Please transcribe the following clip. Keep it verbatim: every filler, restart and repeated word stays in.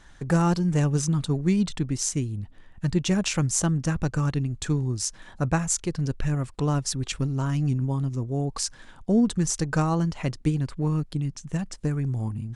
The garden there was not a weed to be seen, and to judge from some dapper gardening tools, a basket and a pair of gloves which were lying in one of the walks, old Mister Garland had been at work in it that very morning.